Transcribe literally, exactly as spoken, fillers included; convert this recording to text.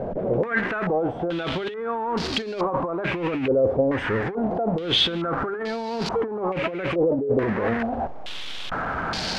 Roule ta bosse, Napoléon, tu n'auras pas la couronne de la France. Roule ta bosse, Napoléon, tu n'auras pas la couronne des Bourbons.